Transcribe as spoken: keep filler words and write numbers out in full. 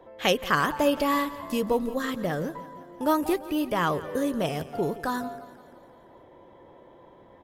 Hãy thả tay ra như bông hoa nở, ngon giấc đi đào ơi mẹ của con.